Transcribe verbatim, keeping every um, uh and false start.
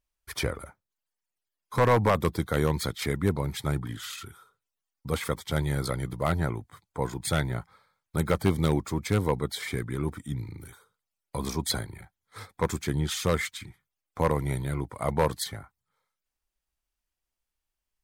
w ciele. Choroba dotykająca ciebie bądź najbliższych. Doświadczenie zaniedbania lub porzucenia, negatywne uczucie wobec siebie lub innych, odrzucenie, poczucie niższości, poronienie lub aborcja.